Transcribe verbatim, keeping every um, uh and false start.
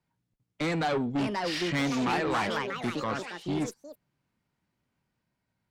And I will, and I will change my life, life because he's